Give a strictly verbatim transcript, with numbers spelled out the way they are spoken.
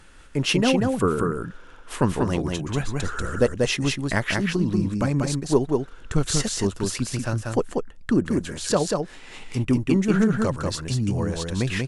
And she, and now, she now inferred from, from the language addressed to her that, that she was, she was actually believed by Miss Gwilt to have set those proceedings on foot, foot to advance herself and to injure her governess in your estimation.